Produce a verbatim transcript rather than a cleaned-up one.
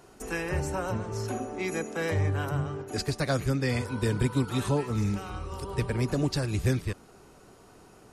Es que esta canción de, de Enrique Urquijo mmm, te permite muchas licencias.